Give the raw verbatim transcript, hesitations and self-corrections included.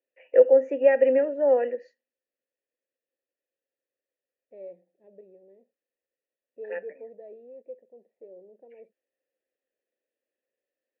eu consegui abrir meus olhos. É, abriu, né? E aí, depois daí, o que que aconteceu? Nunca mais